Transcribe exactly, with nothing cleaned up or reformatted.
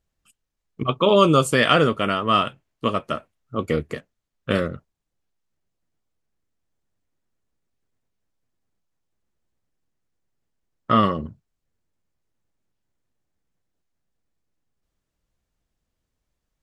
まあ、コーンのせいあるのかな。まあ、わかった。オッケーオッケー。うん。うん。